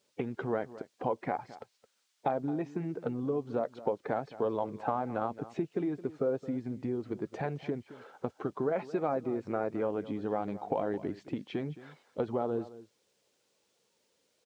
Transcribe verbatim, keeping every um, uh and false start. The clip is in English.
Incorrect Podcast. I've listened and loved Zach's podcast for a long time now, particularly as the first season deals with the tension of progressive ideas and ideologies around inquiry-based teaching, as well as